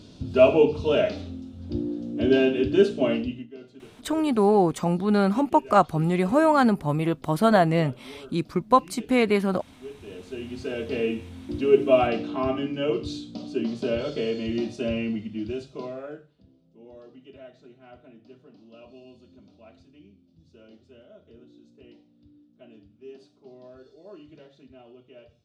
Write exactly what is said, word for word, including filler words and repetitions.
double click, and then at this point you could go to the. 총리도 정부는 헌법과 법률이 허용하는 범위를 벗어나는 이 불법 집회에 대해서는. So you can say, okay, do it by common notes. So you can say, okay, maybe it's saying we could do this chord, or we could actually have kind of different levels of complexity. So you can say, okay, let's just take kind of this chord, or you could actually now look at